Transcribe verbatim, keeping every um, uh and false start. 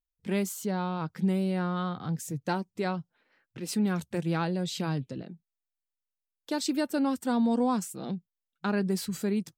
presia, acnea, anxietatea, presiunea arterială și altele. Chiar și viața noastră amoroasă are de suferit